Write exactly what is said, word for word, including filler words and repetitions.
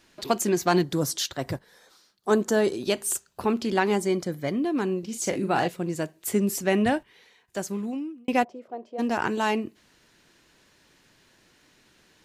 Trotzdem, es war eine Durststrecke. Und äh, jetzt kommt die lang ersehnte Wende. Man liest ja überall von dieser Zinswende. Das Volumen negativ rentierender Anleihen